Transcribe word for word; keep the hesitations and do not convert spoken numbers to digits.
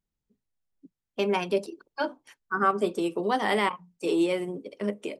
Em làm cho chị có tức, còn hông thì chị cũng có thể là chị, ờ, ờ, kiểu